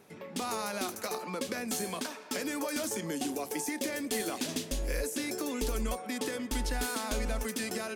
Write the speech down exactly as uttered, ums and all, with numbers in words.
Bala, call me Benzema. Anyway you see me, you a fizzy ten killer. A C cool, turn up the temperature with a pretty girl.